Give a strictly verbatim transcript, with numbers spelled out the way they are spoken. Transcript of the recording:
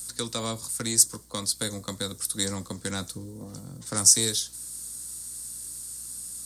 que ele estava a referir-se, porque quando se pega um campeonato português num campeonato uh, francês,